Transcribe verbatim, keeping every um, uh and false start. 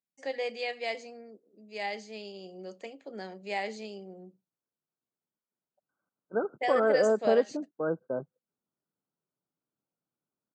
escolheria viagem viagem no tempo não, viagem Transpor é, teletransporte. teletransporte, cara.